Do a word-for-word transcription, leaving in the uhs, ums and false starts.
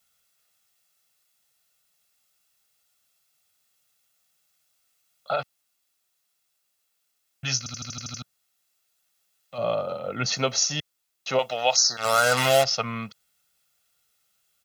Euh, le synopsis, tu vois, pour voir si vraiment ça me